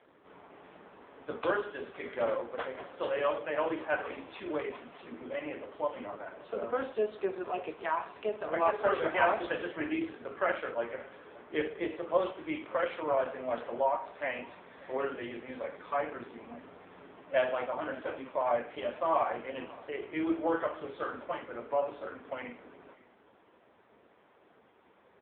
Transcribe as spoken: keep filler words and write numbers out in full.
the bursters could go, but they still they they always have to be two ways to do any of the plumbing on that. So, so the burst disc is like a gasket that right, locks the gasket that just releases the pressure. Like if, if it's supposed to be pressurizing like the LOX tank, or what do they use? Use like hydrazine at like one hundred seventy-five P S I, and it, it it would work up to a certain point, but above a certain point,